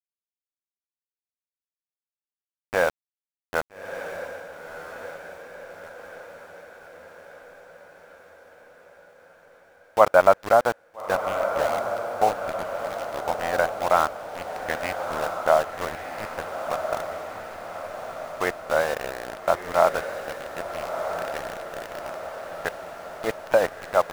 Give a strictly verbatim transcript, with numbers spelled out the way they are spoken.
Guarda, la durata di miglia, fonte di flusso come era morante, fisicamente l'acciaio è finita di cinquanta anni. Questa è la durata di miglia. Questa è, diciamo,